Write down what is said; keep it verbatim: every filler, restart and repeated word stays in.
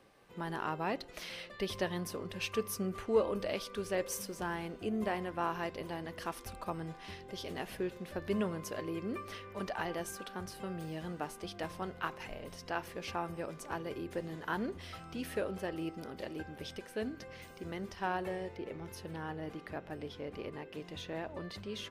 meine Arbeit, dich darin zu unterstützen, pur und echt du selbst zu sein, in deine Wahrheit, in deine Kraft zu kommen, dich in erfüllten Verbindungen zu erleben und all das zu transformieren, was dich davon abhält. Dafür schauen wir uns alle Ebenen an, die für unser Leben und Erleben wichtig sind. Die mentale, die emotionale, die körperliche, die energetische und die